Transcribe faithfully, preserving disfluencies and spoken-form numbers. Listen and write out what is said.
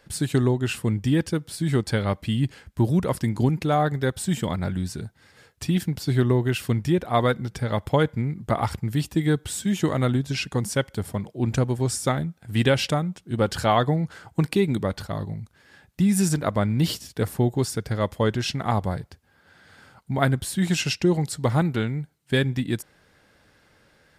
Psychologisch fundierte Psychotherapie beruht auf den Grundlagen der Psychoanalyse. Tiefenpsychologisch fundiert arbeitende Therapeuten beachten wichtige psychoanalytische Konzepte von Unterbewusstsein, Widerstand, Übertragung und Gegenübertragung. Diese sind aber nicht der Fokus der therapeutischen Arbeit. Um eine psychische Störung zu behandeln, werden die ihr